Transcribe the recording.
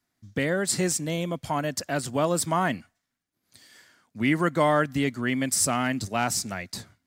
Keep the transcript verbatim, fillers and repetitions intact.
bears his name upon it as well as mine. We regard the agreement signed last night